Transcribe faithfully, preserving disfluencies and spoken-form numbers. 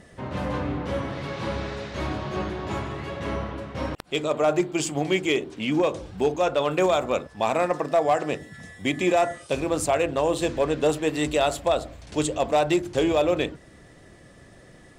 एक आपराधिक पृष्ठभूमि के युवक बोका दवंडेवार पर महाराणा प्रताप वार्ड में बीती रात तकरीबन साढ़े नौ से पौने दस बजे के आसपास कुछ आपराधिक छवि वालों ने